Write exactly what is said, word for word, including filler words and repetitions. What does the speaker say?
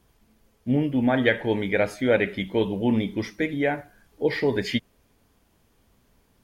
Mundu mailako migrazioarekiko dugun ikuspegia oso desitxurua da.